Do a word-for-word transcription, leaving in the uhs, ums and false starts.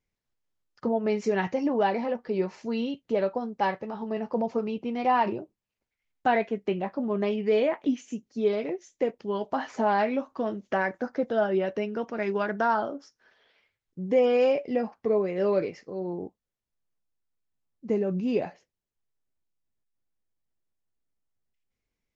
como mencionaste lugares a los que yo fui, quiero contarte más o menos cómo fue mi itinerario para que tengas como una idea y si quieres te puedo pasar los contactos que todavía tengo por ahí guardados de los proveedores o de los guías.